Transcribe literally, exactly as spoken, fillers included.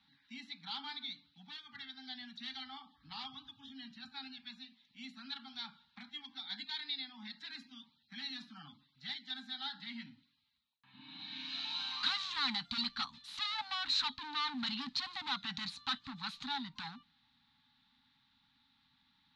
తీసి గ్రామానికి ఉపయోగపడే విధంగా నేను చేయగలను, నా వంతు కృషి నేను చేస్తానని చెప్పేసి ఈ సందర్భంగా ప్రతి ఒక్క అధికారిని నేను హెచ్చరిస్తూ తెలియజేస్తున్నాను. జై జనసేన, జై హింద్. కళ్యాణ తిలకం సిఎంఆర్ షాపింగ్ మాల్ మరియు చందన బ్రదర్స్ పట్టు వస్త్రాలతో